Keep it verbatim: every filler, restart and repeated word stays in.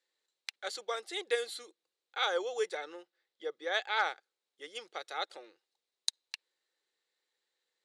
Asubɔnten da nsu a ɛwɔ wagya no yɛ beae a yɛyi mpataa tɔn.